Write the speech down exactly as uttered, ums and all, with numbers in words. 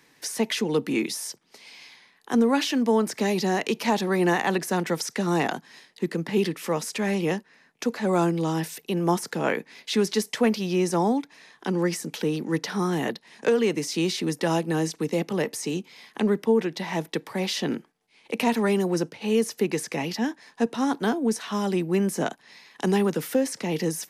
sexual abuse. And the Russian-born skater Ekaterina Alexandrovskaya, who competed for Australia, took her own life in Moscow. She was just twenty years old and recently retired. Earlier this year, she was diagnosed with epilepsy and reported to have depression. Ekaterina was a pairs figure skater. Her partner was Harley Windsor, and they were the first skaters